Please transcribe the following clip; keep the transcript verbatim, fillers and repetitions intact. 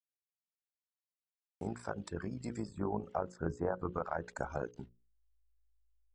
Infanteriedivision als Reserve bereitgehalten.